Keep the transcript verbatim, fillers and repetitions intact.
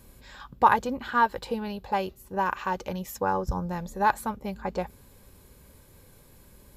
but I didn't have too many plates that had any swirls on them, so that's something I definitely